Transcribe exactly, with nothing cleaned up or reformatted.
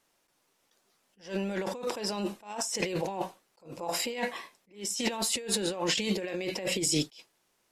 Je ne me le représente pas célébrant, comme Porphyre, les silencieuses orgies de la métaphysique.